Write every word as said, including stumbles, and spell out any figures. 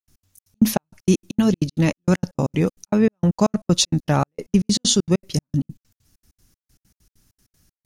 Infatti, in origine l'oratorio aveva un corpo centrale diviso su due piani.